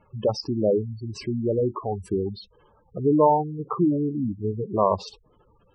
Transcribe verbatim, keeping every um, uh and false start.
dusty lanes and through yellow cornfields, and the long, cool evening at last,